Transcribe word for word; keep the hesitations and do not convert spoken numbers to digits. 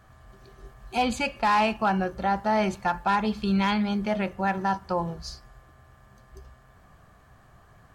Él se cae cuando trata de escapar y finalmente recuerda a todos.